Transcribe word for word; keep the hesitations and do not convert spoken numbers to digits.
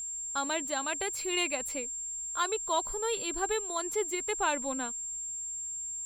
আমার জামাটা ছিঁড়ে গেছে। আমি কখনোই এভাবে মঞ্চে যেতে পারব না।